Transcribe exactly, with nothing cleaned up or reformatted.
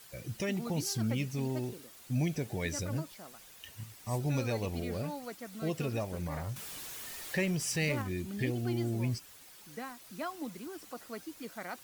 Tenho consumido muita coisa, alguma dela boa, outra dela má. Quem me segue pelo Instagram